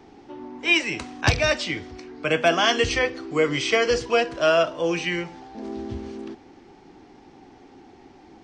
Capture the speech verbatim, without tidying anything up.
Easy, I got you. But if I land the trick, whoever you share this with uh, owes you